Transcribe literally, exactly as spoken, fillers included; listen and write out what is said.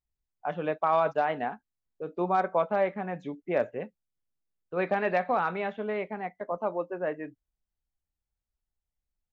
আসলে পাওয়া যায় না। তো তোমার কথা এখানে যুক্তি আছে। তো এখানে দেখো, আমি আসলে এখানে একটা কথা বলতে চাই যে